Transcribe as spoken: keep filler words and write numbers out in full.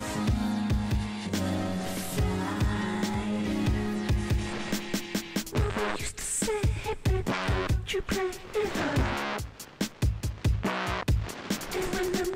Used to say, hey baby, don't you play it hard. And when I'm